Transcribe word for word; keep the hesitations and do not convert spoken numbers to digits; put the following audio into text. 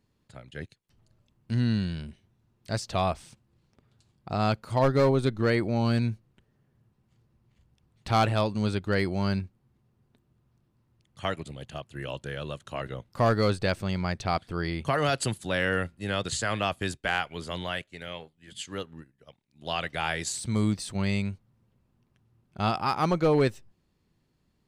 time, Jake? Hmm, that's tough. Uh, Cargo was a great one. Todd Helton was a great one. Cargo's in my top three all day. I love Cargo. Cargo is definitely in my top three. Cargo had some flair. You know, the sound off his bat was unlike, you know, it's real, a lot of guys. Smooth swing. Uh, I, I'm going to go with